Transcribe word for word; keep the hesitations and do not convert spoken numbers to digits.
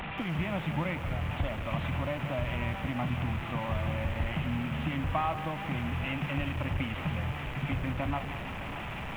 In piena sicurezza, certo, la sicurezza è prima di tutto, eh, sia in paddock che, e, e nelle prepiste. Piste internazionali.